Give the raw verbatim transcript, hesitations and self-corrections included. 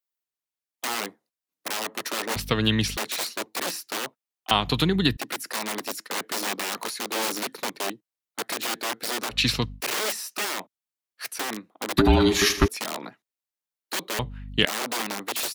Ahoj, práve počúvaš nastavenie mysle číslo tristo a toto nebude typická analytická epizóda, ako si od vás zvyknutý. A keďže je to epizóda číslo tristo, chcem, aby to bolo niečo špeciálne. Toto je album na vyčistenie